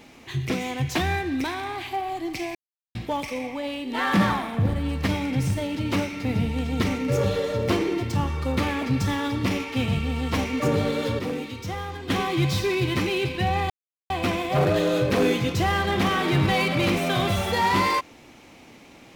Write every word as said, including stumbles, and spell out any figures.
When I turn my head and just walk away now, what are you gonna say to your friends when the talk around town begins? Will you tell them how you treated me bad? Will you tell them how you made me so sad?